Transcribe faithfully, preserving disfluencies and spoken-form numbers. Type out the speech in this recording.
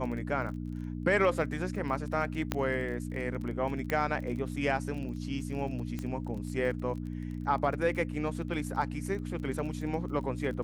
Dominicana. Pero los artistas que más están aquí, pues, en eh, República Dominicana, ellos sí hacen muchísimos, muchísimos conciertos. Aparte de que aquí no se utiliza, aquí se, se utilizan muchísimos los conciertos,